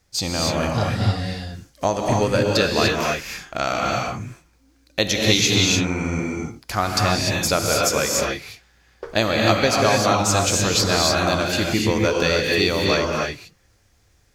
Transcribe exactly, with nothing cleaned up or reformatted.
You know, like oh, all the people that did like um, education content and stuff that's like, anyway, uh, basically all non-essential personnel, and then a few people that they feel like